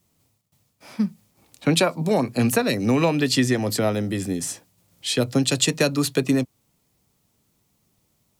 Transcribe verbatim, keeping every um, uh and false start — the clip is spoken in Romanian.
Hm. Și atunci, bun, înțeleg, nu luăm decizii emoționale în business. Și atunci ce te-a dus pe tine